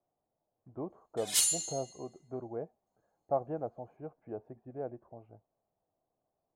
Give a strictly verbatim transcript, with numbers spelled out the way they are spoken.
D'autres, comme Montaz O'Dowdwey, parviennent à s'enfuir puis à s'exiler à l'étranger.